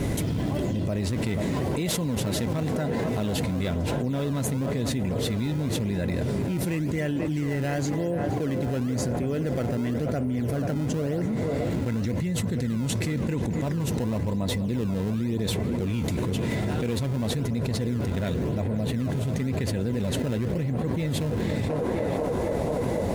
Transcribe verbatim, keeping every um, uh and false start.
Me parece que eso nos hace falta a los quindianos. Una vez más tengo que decirlo, civismo y solidaridad. Y frente al liderazgo político-administrativo del departamento, ¿también falta mucho de eso? Bueno, yo pienso que tenemos que preocuparnos por la formación de los nuevos líderes políticos, pero esa formación tiene que ser integral. La formación incluso tiene que ser desde la escuela. Yo, por ejemplo, pienso